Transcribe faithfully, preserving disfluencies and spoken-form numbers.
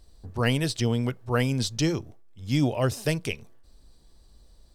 Brain is doing what brains do. You are thinking.